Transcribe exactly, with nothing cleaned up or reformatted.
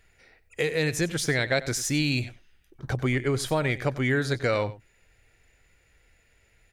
And it's interesting. I got to see a couple years. It was funny. A couple years ago,